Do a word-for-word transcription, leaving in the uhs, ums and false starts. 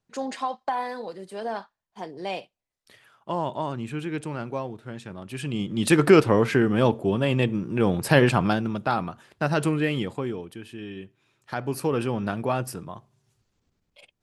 中超班，我就觉得很累。哦哦，你说这个中南瓜，我突然想到，就是你你这个个头是没有国内那那种菜市场卖那么大嘛？那它中间也会有就是还不错的这种南瓜子吗？